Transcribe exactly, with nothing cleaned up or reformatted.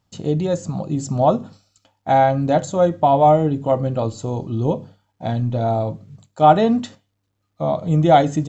A D I is small, and that's why power requirement also low, and uh, current uh, in the I C